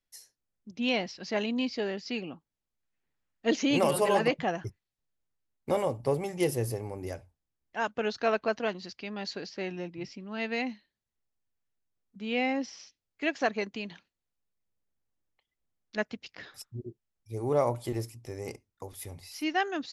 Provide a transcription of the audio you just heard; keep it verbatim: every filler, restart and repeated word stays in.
Diez, o sea, al inicio del siglo. El No, siglo, de la solo, do- década. no, no, dos mil diez es el mundial. Ah, pero es cada cuatro años. Es que yo me su- es el del diecinueve, diez. Creo que es Argentina, la típica. Sí. ¿Segura o quieres que te dé opciones? Sí, dame opciones.